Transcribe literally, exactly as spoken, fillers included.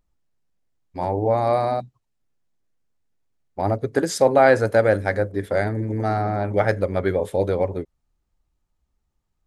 ما هو ما انا كنت لسه والله عايز اتابع الحاجات دي، فاهم؟ ما الواحد لما بيبقى فاضي برضه.